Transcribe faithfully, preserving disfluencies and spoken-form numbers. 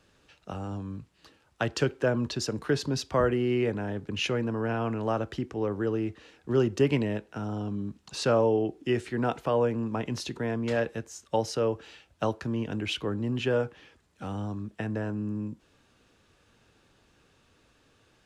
Um, I took them to some Christmas party, and I've been showing them around, and a lot of people are really, really digging it. Um, so if you're not following my Instagram yet, it's also alchemy underscore ninja. Um, and then